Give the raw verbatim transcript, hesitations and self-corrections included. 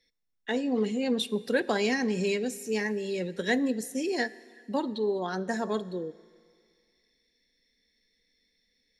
ايوه، ما هي مش مطربة يعني، هي بس يعني هي بتغني، بس هي برضو عندها برضو.